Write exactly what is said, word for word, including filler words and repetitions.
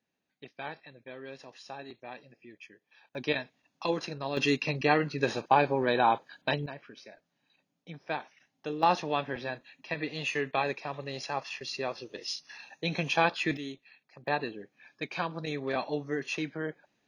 effect and the various of side effects in the future. Again, our technology can guarantee the survival rate of ninety-nine percent. In fact, the last one percent can be ensured by the company's after-sales service. In contrast to the competitor, the company will offer cheaper